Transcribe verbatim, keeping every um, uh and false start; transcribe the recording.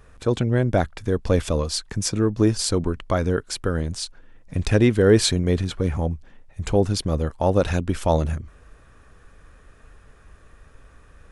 Children ran back to their playfellows, considerably sobered by their experience, and Teddy very soon made his way home and told his mother all that had befallen him.